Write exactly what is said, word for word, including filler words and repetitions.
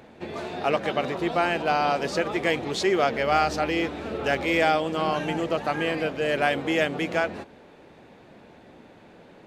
A los que participan en la Desértica Inclusiva, que va a salir de aquí a unos minutos también desde la Envía en Vícar.